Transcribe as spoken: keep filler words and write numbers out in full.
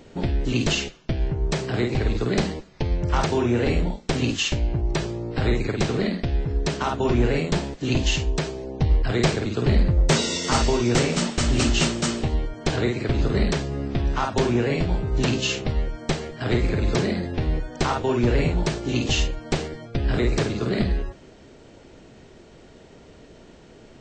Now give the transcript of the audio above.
l'I C I. Avete capito bene? Aboliremo l'I C I. Avete capito bene? Aboliremo l'I C I. Avete capito bene? Aboliremo l'I C I. Avete capito bene? Aboliremo l'I C I. Avete capito bene? Aboliremo l'I C I. Avete capito bene?